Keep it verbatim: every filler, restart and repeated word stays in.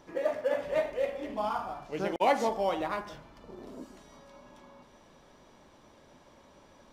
Вы же гвоздь какой,